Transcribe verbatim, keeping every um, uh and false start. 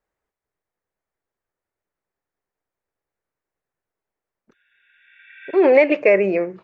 مم، نيلي كريم.